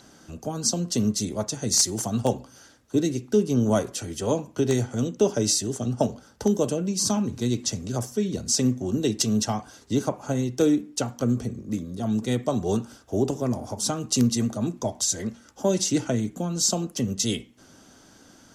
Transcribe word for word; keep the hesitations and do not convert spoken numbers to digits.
唔關心政治或者係小粉紅。佢哋亦都認為，除咗佢哋響都係小粉紅，通過咗呢三年嘅疫情以及非人性管理政策，以及係對習近平連任嘅不滿，好多個留學生漸漸咁覺醒，開始係關心政治。